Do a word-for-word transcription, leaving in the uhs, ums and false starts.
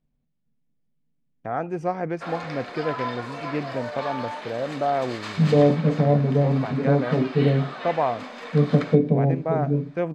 كان عندي صاحب اسمه احمد كده، كان لذيذ جدا طبعا، بس الايام بقى اللي هو وتقعد تتعامل بقى وتقعد بعد كده الايام. وكده، طبعا. وانت في حتة وهو وبعدين في بقى حتة. تفضل